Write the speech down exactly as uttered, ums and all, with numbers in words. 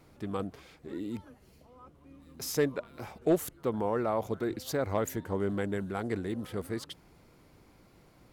Ich meine, ich sind oft einmal auch, oder sehr häufig habe ich in meinem langen Leben schon festgestellt,